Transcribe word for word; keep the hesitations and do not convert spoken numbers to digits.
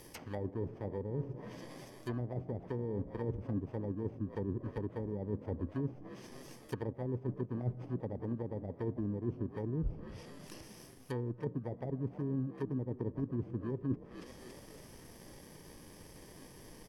largest average. Una base hace tres centrales y territorio de Τσαπικής. Και προκάλεσε και την αύξηση κατά πενήντα τοις εκατό του ημερήσιου τέλους και την κατάργηση και την μετατροπή της ιδιότητας